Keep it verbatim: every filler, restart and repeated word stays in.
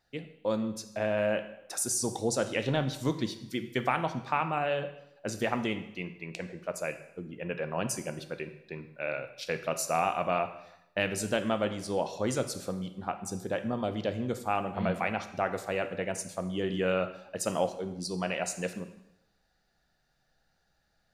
Und äh, das ist so großartig. Ich erinnere mich wirklich, wir, wir waren noch ein paar Mal, also wir haben den, den, den Campingplatz seit irgendwie Ende der neunziger, nicht mehr den, den äh, Stellplatz da, aber äh, wir sind dann immer, weil die so Häuser zu vermieten hatten, sind wir da immer mal wieder hingefahren und haben mhm. mal Weihnachten da gefeiert mit der ganzen Familie, als dann auch irgendwie so meine ersten Neffen und